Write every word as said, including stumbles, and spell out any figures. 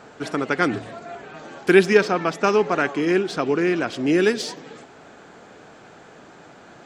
Le están atacando. Tres días han bastado para que él saboree las mieles